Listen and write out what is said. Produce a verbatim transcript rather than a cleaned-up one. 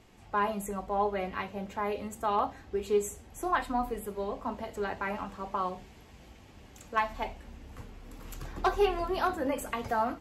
buy in Singapore when I can try it in store, which is so much more feasible compared to like buying on Taobao. Life hack. Okay, moving on to the next item.